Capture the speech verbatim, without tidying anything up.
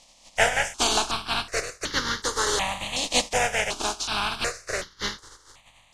È una stella con caratteristiche molto variabili e può avere braccia larghe o strette.